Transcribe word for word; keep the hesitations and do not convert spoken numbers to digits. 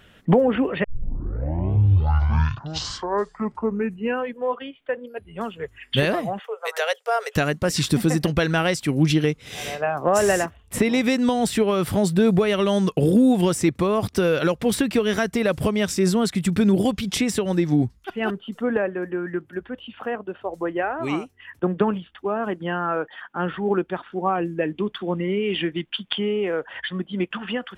Bonjour. Le comédien, humoriste, animateur. Je vais. Je mais ouais. grand chose, hein, mais t'arrêtes pas, mais t'arrêtes pas. Si je te faisais ton palmarès, tu rougirais. Oh là là, oh là là. C'est l'événement sur France deux. Bois-Irlande rouvre ses portes. Alors pour ceux qui auraient raté la première saison, est-ce que tu peux nous repitcher ce rendez-vous ? C'est un petit peu la, le, le, le, le petit frère de Fort Boyard. Oui. Donc dans l'histoire, eh bien, euh, un jour le père Fouras a le dos tourné. Et je vais piquer. Euh, je me dis mais d'où vient tout